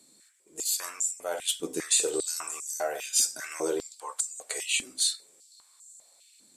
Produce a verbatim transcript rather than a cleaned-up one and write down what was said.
defending various potential landing areas and other important locations.